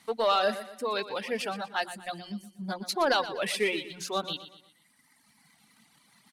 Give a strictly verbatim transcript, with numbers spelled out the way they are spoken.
不过作为博士生的话，能能做到博士，已经说明